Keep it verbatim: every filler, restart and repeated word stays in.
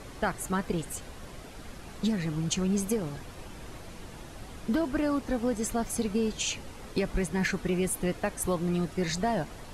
Так, смотрите. Я же ему ничего не сделала. Доброе утро, Владислав Сергеевич. Я произношу приветствие так, словно не утверждаю,